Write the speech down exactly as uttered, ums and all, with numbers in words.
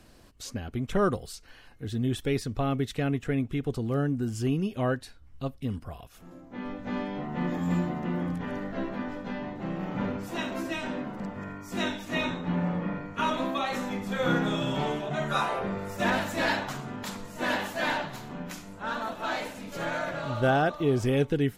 snapping turtles. There's a new space in Palm Beach County training people to learn the zany art of improv. Snap, snap, snap, snap. I'm a feisty turtle. All right. Snap, snap, snap, snap. I'm a feisty turtle. That is Anthony